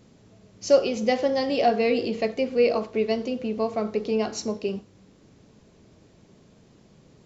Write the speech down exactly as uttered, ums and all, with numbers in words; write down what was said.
So it's definitely a very effective way of preventing people from picking up smoking